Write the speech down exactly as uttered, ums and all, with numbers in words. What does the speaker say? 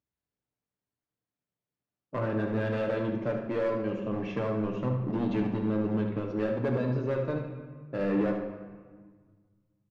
Aynen, yani herhangi bir takviye almıyorsan, bir şey almıyorsan iyice bir dinlendirmek lazım. Ya bir de bence zaten e, yap,